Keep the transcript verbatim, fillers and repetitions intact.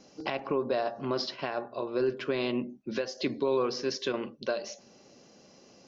Acrobat must have a well-trained vestibular system. The